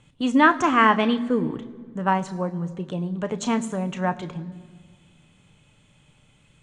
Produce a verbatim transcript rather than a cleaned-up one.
He's not to have any food, the Vice Warden was beginning, but the Chancellor interrupted him.